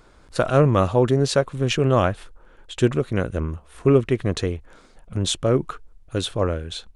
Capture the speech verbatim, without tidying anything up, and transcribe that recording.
Sir Elmer, holding the sacrificial knife, stood looking at them, full of dignity, and spoke as follows.